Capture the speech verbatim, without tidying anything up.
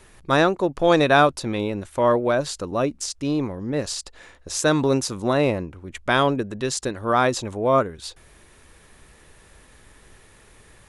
My uncle pointed out to me in the far west a light steam or mist, a semblance of land, which bounded the distant horizon of waters.